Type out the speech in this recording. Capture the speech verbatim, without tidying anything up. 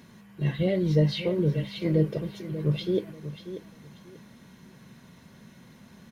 La réalisation de la file d'attente est confiée à